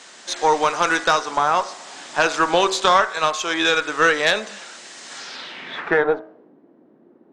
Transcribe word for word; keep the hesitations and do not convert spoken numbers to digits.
or one hundred thousand miles. Has remote start, and I'll show you that at the very end. Okay, let's